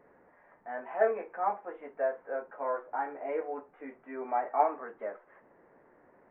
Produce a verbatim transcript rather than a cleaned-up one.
And having accomplished that uh, course, I'm able to do my own project.